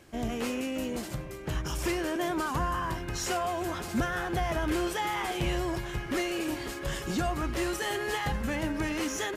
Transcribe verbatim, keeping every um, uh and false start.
I feel it in my heart, soul, mind that I'm losing you, me. You're abusing every reason